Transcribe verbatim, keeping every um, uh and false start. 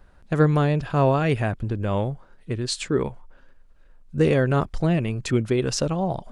Never mind how I happen to know it is true. They are not planning to invade us at all.